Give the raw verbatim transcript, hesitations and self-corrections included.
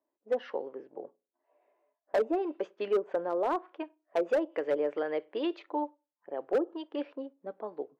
Зашел в избу. Хозяин постелился на лавке, хозяйка залезла на печку, работник ихний на полу.